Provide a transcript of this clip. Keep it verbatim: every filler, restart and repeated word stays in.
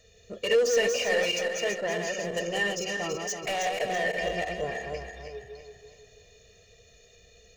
It also carried a program from the now defunct Air America network.